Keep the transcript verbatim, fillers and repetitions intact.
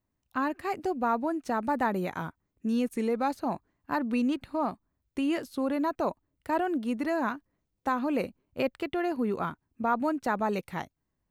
ᱟᱨᱠᱷᱟᱡ ᱫᱚ ᱵᱟᱵᱚᱱ ᱪᱟᱵᱟ ᱫᱟᱲᱮᱭᱟᱜᱼᱟ ᱱᱤᱭᱟᱹ ᱥᱤᱞᱮᱵᱟᱥ ᱦᱚᱸ ᱟᱨ ᱵᱤᱱᱤᱰ ᱦᱚᱸ ᱛᱤᱭᱟᱹᱜ ᱥᱩᱨ ᱮᱱᱟᱛᱚ ᱠᱟᱨᱚᱱ ᱜᱤᱫᱽᱨᱟᱹ ᱟᱜ ᱛᱟᱦᱞᱮ ᱮᱴᱠᱮᱴᱚᱲᱮ ᱦᱩᱭᱩᱜᱼᱟ ᱵᱟᱵᱚᱱ ᱪᱟᱵᱟ ᱞᱮᱠᱷᱟᱡ᱾